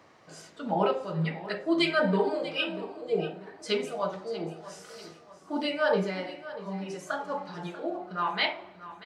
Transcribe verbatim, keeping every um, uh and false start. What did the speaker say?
좀 어렵거든요. 근데 코딩은 너무 게임도 재밌어가지고 코딩은 이제 거기 이제 스타트업 다니고 그 다음에